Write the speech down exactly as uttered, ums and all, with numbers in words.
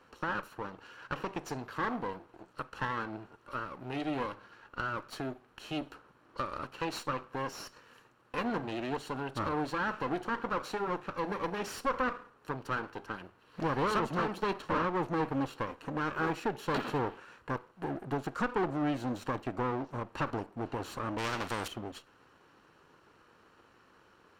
platform. I think it's incumbent upon uh, media uh, to keep uh, a case like this in the media so that it's right. always out there. We talk about serial killers, and they slip up from time to time. Yeah, they Sometimes make, they talk. They always make a mistake. And I, I should say, too, that there's a couple of reasons that you go uh, public with this on the anniversaries.